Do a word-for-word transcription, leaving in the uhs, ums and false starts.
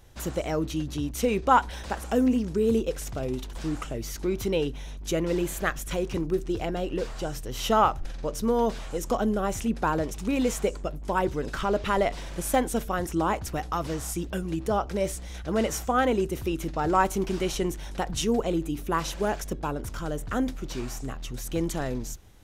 of the L G G two, but that's only really exposed through close scrutiny. Generally, snaps taken with the M eight look just as sharp. What's more, it's got a nicely balanced, realistic but vibrant colour palette. The sensor finds light where others see only darkness, and when it's finally defeated by lighting conditions, that dual L E D flash works to balance colours and produce natural skin tones.